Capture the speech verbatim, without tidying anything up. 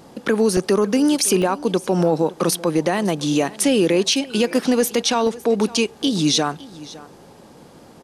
Привозити родині всіляку допомогу, розповідає Надія. Це і речі, яких не вистачало в побуті, і їжа.